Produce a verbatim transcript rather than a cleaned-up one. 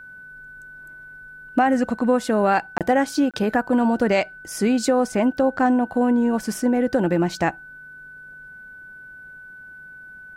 マールズ国防相は新しい計画の下で水上戦闘艦の購入を進めると述べました。